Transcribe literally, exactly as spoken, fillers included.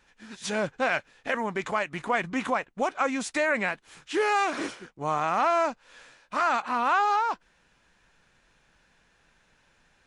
Sir, uh, everyone be quiet, be quiet, be quiet. What are you staring at? What? Ah, ah.